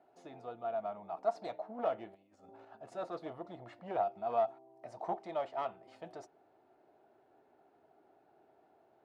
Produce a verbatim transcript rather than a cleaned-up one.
sehen soll, meiner Meinung nach. Das wäre cooler gewesen, als das, was wir wirklich im Spiel hatten. Aber, also guckt ihn euch an. Ich finde das